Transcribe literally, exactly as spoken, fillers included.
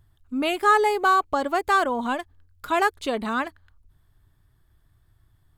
મેઘાલયમાં પર્વતારોહણ, ખડક ચઢાણ